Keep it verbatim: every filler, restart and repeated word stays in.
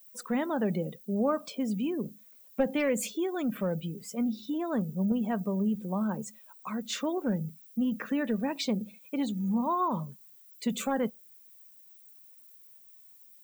his grandmother did, warped his view. But there is healing for abuse and healing when we have believed lies. Our children need clear direction. It is wrong to try to